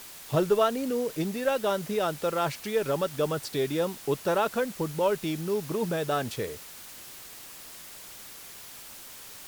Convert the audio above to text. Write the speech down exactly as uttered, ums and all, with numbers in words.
હલ્દવાનીનું ઇન્દિરા ગાંધી આંતરરાષ્ટ્રીય રમતગમત stadium Uttarakhand football ટીમનું ગૃહમેદાન છે.